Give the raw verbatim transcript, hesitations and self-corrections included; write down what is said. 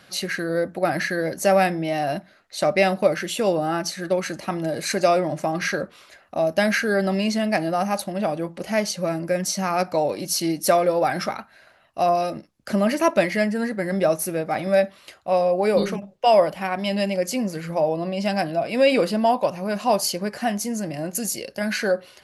其实不管是在外面小便或者是嗅闻啊，其实都是他们的社交一种方式。呃，但是能明显感觉到他从小就不太喜欢跟其他的狗一起交流玩耍。呃，可能是他本身真的是本身比较自卑吧，因为呃，我有时候嗯抱着它面对那个镜子的时候，我能明显感觉到，因为有些猫狗它会好奇，会看镜子里面的自己，但是